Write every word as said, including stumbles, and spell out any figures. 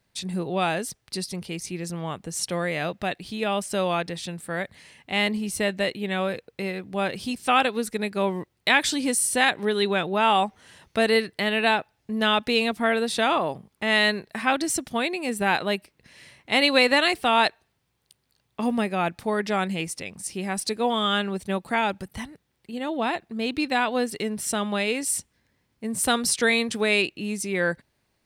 who it was, just in case he doesn't want the story out, but he also auditioned for it, and he said that, you know, it, it what he thought it was going to go, actually his set really went well, but it ended up not being a part of the show. And how disappointing is that? Like, anyway, then I thought, oh my God, poor John Hastings. He has to go on with no crowd. But then, you know what? Maybe that was in some ways, in some strange way, easier